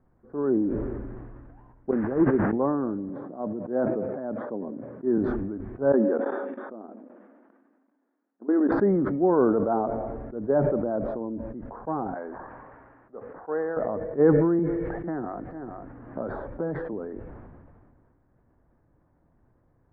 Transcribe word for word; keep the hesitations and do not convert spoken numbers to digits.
three, when David learns of the death of Absalom, his rebellious son, we receive word about the death of Absalom, he cries the prayer of every parent, especially